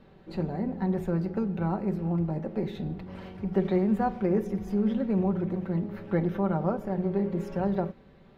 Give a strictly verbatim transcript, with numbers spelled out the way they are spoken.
line and a surgical bra is worn by the patient. If the drains are placed, it's usually removed within twenty-four hours and will be discharged after